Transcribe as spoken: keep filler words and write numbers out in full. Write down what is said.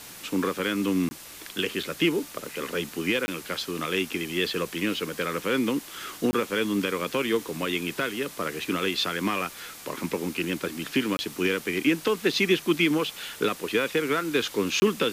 Es un referéndum legislativo, para que el rey pudiera, en el caso de una ley que dividiese la opinión, someter a referéndum, un referéndum derogatorio, como hay en Italia, para que si una ley sale mala, por ejemplo con quinientas mil firmas, se pudiera pedir. Y entonces sí discutimos la posibilidad de hacer grandes consultas